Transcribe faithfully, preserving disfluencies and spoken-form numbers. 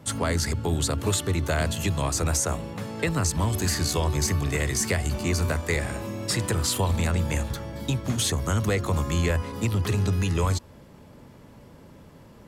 nos quais repousa a prosperidade de nossa nação. É nas mãos desses homens e mulheres que a riqueza da terra se transforma em alimento, impulsionando a economia e nutrindo milhões